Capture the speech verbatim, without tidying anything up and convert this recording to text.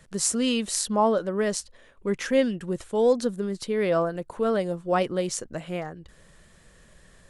The sleeves, small at the wrist, were trimmed with folds of the material and a quilling of white lace at the hand.